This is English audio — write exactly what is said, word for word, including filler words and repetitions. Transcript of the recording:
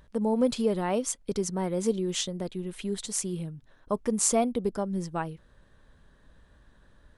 The moment he arrives, it is my resolution that you refuse to see him or consent to become his wife.